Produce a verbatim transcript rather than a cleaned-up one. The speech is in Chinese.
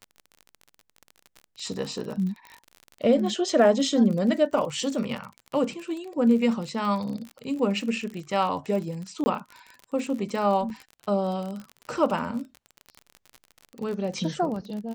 是的，是的。嗯哎，那嗯。说起来，就是你们那个导师怎么样啊？哦，我听说英国那边好像英国人是不是比较比较严肃啊，或者说比较呃刻板？我也不太清楚。其实我觉得